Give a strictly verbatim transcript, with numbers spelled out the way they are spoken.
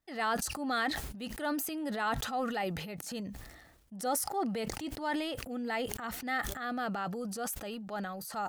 राजकुमार विक्रम सिंह राठौरलाई भेट्छिन्, जसको व्यक्तित्वले उनलाई आफ्ना आमाबाबु जस्तै बनाउँछ।